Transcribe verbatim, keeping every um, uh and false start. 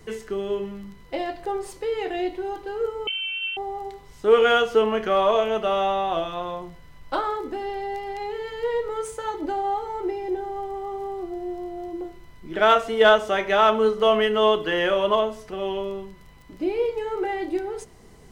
Cum et cum spiritu tuo surrexum corda habemus ad Dominum. Gratias agamus Domino Deo nostro, dignum et justum